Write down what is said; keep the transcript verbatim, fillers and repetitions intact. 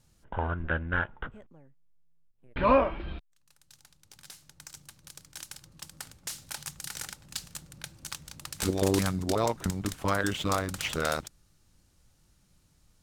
on the net. Hitler. Go! Hello and welcome to Fireside Chat.